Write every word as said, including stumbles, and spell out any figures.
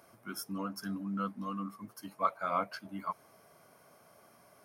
Bis neunzehnhundertneunundfünfzig war Karatschi die Hauptstadt.